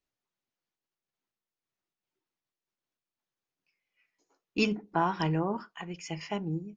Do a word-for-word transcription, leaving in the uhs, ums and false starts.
Il part alors avec sa famille